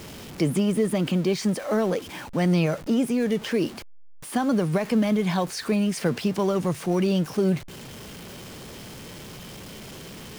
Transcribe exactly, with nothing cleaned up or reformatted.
diseases and conditions early when they are easier to treat. Some of the recommended health screenings for people over forty include